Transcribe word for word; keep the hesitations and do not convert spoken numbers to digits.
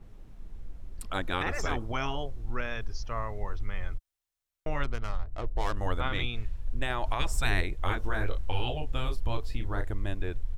I gotta that say. That is a well-read Star Wars man. More than I. Oh, far more than I me. Mean, now, I'll say, I've read all of those books he recommended